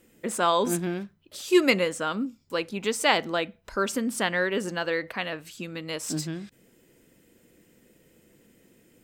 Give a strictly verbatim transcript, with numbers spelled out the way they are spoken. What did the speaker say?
ourselves. Mm-hmm. Humanism, like you just said, like person-centered is another kind of humanist mm-hmm.